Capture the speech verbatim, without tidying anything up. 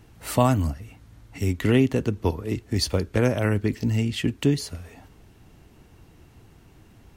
Finally, he agreed that the boy, who spoke better Arabic than he, should do so.